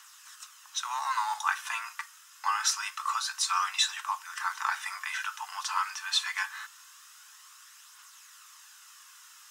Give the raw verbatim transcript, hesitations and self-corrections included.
So all in all, I think, honestly, because it's only such a popular character, I think they should have put more time into this figure.